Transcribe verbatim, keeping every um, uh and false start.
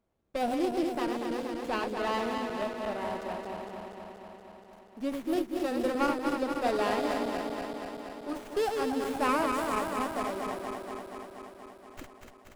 पहले के समय में चांद्रायण व्रत कराया जाता है, जिसमें चंद्रमा की जब कलाएं उसके अनुसार साधना कराई जाती है।